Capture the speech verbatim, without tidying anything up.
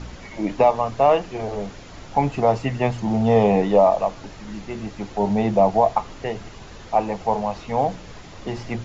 Davantage, euh, comme tu l'as si bien souligné, il y a la possibilité de se former, d'avoir accès à l'information et c'est